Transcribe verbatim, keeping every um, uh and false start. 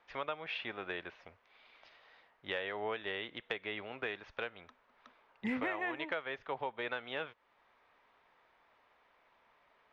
em cima da mochila dele, assim. E aí eu olhei e peguei um deles pra mim. E foi a única vez que eu roubei na minha vida.